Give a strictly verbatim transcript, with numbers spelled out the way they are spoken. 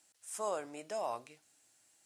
förmiddag